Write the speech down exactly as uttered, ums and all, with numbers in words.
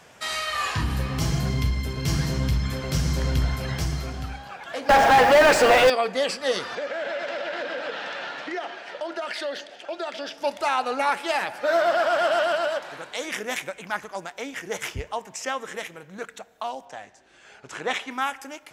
Ik ben vrijwilliger bij Euro Disney. Ja, omdat ik zo'n zo spontane laagje heb. Dat één gerechtje, ik maakte ook al maar één gerechtje. Altijd hetzelfde gerechtje, maar het lukte altijd. Het gerechtje maakte ik.